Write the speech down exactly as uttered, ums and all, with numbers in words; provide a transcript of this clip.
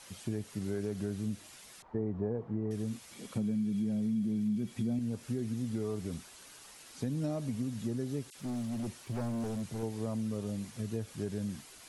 Sürekli böyle gözüm şeyde bir yerin kalemde bir ayın gözünde plan yapıyor gibi gördüm. Senin abi gibi gelecekle ilgili planların, programların, hedeflerin,